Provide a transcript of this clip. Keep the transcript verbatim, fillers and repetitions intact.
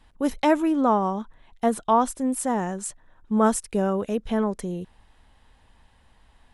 With every law, as Austin says, must go a penalty.